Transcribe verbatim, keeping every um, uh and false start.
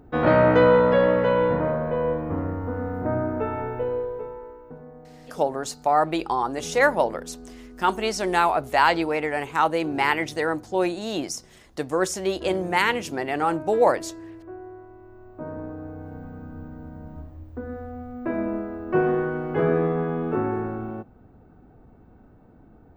Stakeholders far beyond the shareholders. Companies are now evaluated on how they manage their employees, diversity in management and on boards.